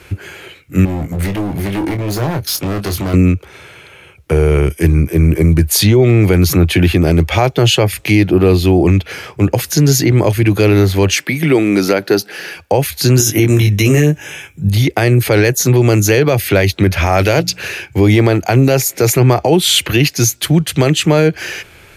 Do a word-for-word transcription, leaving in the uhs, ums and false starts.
Hm, wie du wie du eben sagst, ne, dass man, äh, in in in Beziehungen, wenn es natürlich in eine Partnerschaft geht oder so und und oft sind es eben auch, wie du gerade das Wort Spiegelungen gesagt hast, oft sind es eben die Dinge, die einen verletzen, wo man selber vielleicht mit hadert, wo jemand anders das noch mal ausspricht. Das tut manchmal